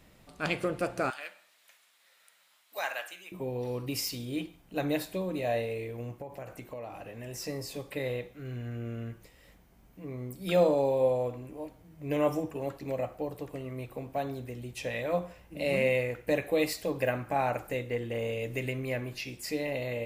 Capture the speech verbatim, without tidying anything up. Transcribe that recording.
a ricontattare? Guarda, ti dico di sì, la mia storia è un po' particolare, nel senso che mm, mm, io ho- non ho avuto un ottimo rapporto con i miei compagni del liceo Mhm. e per questo gran parte delle, delle mie amicizie